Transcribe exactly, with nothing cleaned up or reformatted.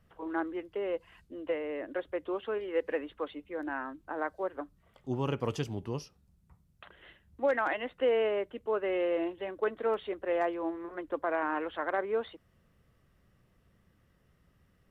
con un ambiente de respetuoso y de predisposición a, al acuerdo. ¿Hubo reproches mutuos? Bueno, en este tipo de, de encuentros siempre hay un momento para los agravios.